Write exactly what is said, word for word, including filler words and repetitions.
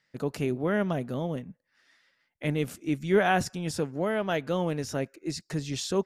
Like, okay, where am I going? And if if you're asking yourself, where am I going? It's like, it's because you're so